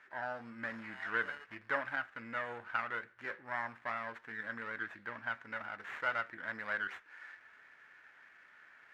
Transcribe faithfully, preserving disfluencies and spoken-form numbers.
all menu driven. You don't have to know how to get ROM files to your emulators. You don't have to know how to set up your emulators.